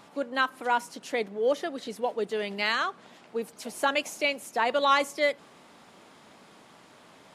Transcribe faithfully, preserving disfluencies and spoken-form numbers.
good enough for us to tread water, which is what we're doing now. We've, to some extent, stabilised it.